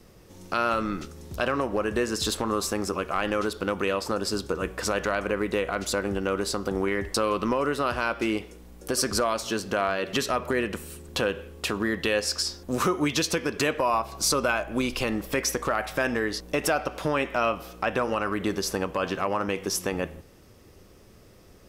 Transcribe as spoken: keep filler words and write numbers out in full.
Um, I don't know what it is. It's just one of those things that like I notice but nobody else notices, but like because I drive it every day, I'm starting to notice something weird. So the motor's not happy. This exhaust just died. Just upgraded to, to, to rear discs. We just took the dip off so that we can fix the cracked fenders. It's at the point of I don't want to redo this thing a budget. I want to make this thing a